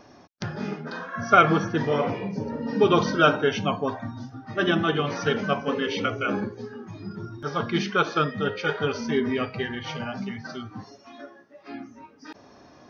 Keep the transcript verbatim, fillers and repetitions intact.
Szervusz Tibor! Boldog születésnapot! Legyen nagyon szép napod és heted! Ez a kis köszöntő Csökör Szilvia kérésére készül.